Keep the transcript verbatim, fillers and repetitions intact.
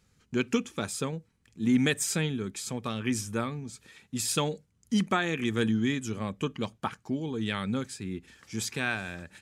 De toute façon, les médecins là, qui sont en résidence, ils sont hyper évalués durant tout leur parcours. Là. Il y en a que c'est jusqu'à